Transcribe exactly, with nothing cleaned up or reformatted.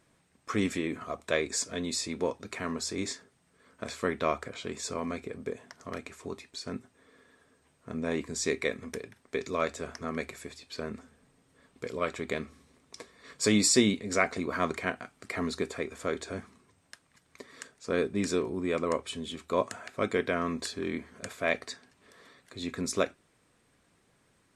preview updates and you see what the camera sees. That's very dark actually, so I'll make it a bit, I'll make it forty percent. And there you can see it getting a bit bit lighter. Now I'll make it fifty percent, a bit lighter again. So you see exactly how the, ca the camera's going to take the photo. So these are all the other options you've got. If I go down to Effect, because you can select